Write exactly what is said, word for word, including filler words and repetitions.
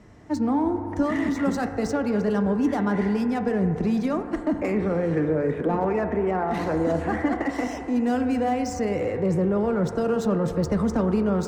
¿No? Todos los accesorios de la movida madrileña, pero en trillo. Eso es, eso es. La movida trillada, vamos a liar. Y no olvidáis, eh, desde luego, los toros o los festejos taurinos.